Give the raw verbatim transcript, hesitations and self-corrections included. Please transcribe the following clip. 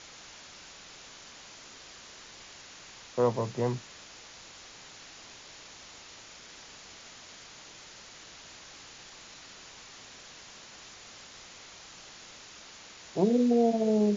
¿Pero por quién? Uh.